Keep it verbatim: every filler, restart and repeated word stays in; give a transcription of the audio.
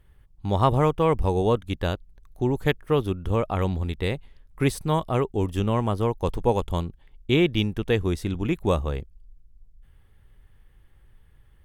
মহাভাৰতৰ ভগৱদ্ গীতাত কুৰুক্ষেত্ৰ যুদ্ধৰ আৰম্ভণিতে কৃষ্ণ আৰু অৰ্জুনৰ মাজৰ কথোপকথন এই দিনটোতে হৈছিল বুলি কোৱা হয়।